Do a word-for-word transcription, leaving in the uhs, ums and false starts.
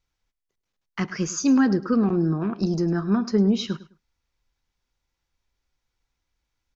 Après six mois de commandement, il demeure maintenu sur